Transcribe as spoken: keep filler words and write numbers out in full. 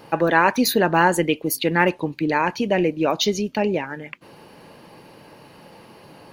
elaborati sulla base dei questionari compilati dalle diocesi italiane.